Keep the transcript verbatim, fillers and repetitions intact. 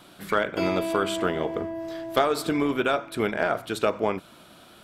fret and then the first string open. If I was to move it up to an F, just up one